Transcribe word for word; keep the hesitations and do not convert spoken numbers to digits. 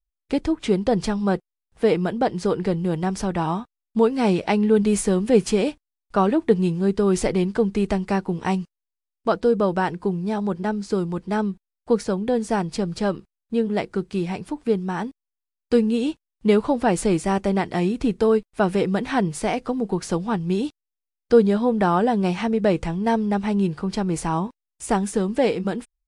Kết thúc chuyến tuần trăng mật, Vệ Mẫn bận rộn gần nửa năm sau đó. Mỗi ngày anh luôn đi sớm về trễ, có lúc được nghỉ ngơi tôi sẽ đến công ty tăng ca cùng anh. Bọn tôi bầu bạn cùng nhau một năm rồi một năm, cuộc sống đơn giản chậm chậm nhưng lại cực kỳ hạnh phúc viên mãn. Tôi nghĩ nếu không phải xảy ra tai nạn ấy thì tôi và Vệ Mẫn hẳn sẽ có một cuộc sống hoàn mỹ. Tôi nhớ hôm đó là ngày hai mươi bảy tháng năm năm hai nghìn không trăm mười sáu. Sáng sớm Vệ Mẫn